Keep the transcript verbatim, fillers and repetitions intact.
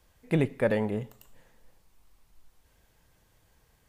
Click करेंगे।